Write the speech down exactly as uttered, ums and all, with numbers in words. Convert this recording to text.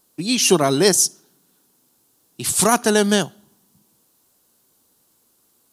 Ei și-au ales. E fratele meu.